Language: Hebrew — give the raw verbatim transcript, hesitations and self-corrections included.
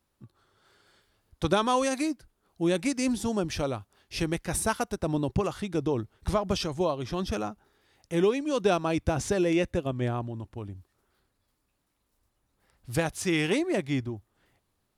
אתה יודע מה הוא יגיד? הוא יגיד, אם זו ממשלה שמכסחת את המונופול הכי גדול כבר בשבוע הראשון שלה, אלוהים יודע מה היא תעשה ליתר המאה המונופולים. והצעירים יגידו,